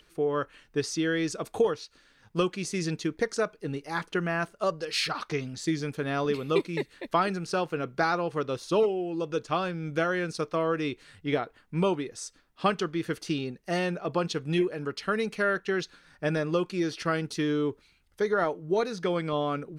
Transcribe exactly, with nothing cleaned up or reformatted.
for this series. Of course, Loki season two picks up in the aftermath of the shocking season finale when Loki finds himself in a battle for the soul of the Time Variance Authority. You got Mobius, Hunter B fifteen, and a bunch of new and returning characters. And then Loki is trying to figure out what is going on